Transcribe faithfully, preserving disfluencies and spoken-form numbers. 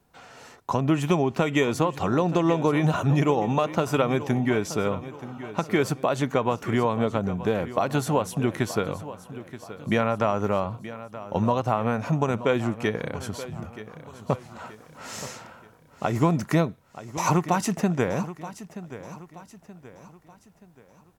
건들지도 못하게 해서 덜렁덜렁거리는 앞니로 엄마 탓을 하며 등교했어요. 학교에서 빠질까봐 두려워하며 갔는데 빠져서 왔으면 좋겠어요. 미안하다 아들아. 엄마가 다음엔 한 번에 빼줄게 하셨습니다. 아 이건 그냥 바로 빠질 텐데.